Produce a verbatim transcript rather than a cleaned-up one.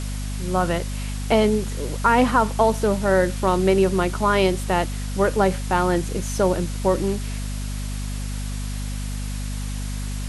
Love it. And I have also heard from many of my clients that work-life balance is so important.